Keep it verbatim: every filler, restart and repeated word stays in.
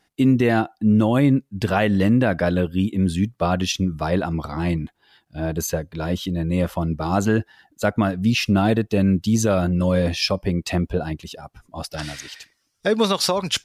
in der neuen Dreiländergalerie im südbadischen Weil am Rhein. Das ist ja gleich in der Nähe von Basel. Sag mal, wie schneidet denn dieser neue Shopping-Tempel eigentlich ab, aus deiner Sicht? Ich muss noch sagen,